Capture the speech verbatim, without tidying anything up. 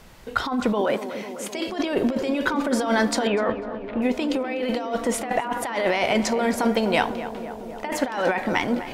comfortable with. Stick with your, within your comfort zone until you're, you think you're ready to go, to step outside of it and to learn something new. That's what I would recommend.